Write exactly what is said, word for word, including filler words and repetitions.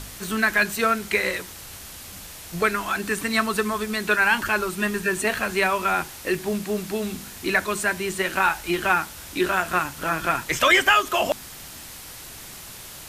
Es una canción que, bueno, antes teníamos el Movimiento Naranja, los memes del Cejas, y ahora el pum pum pum, y la cosa dice ra, y ra, y ra, ra, ra, ra. ¡Estoy hasta los cojones!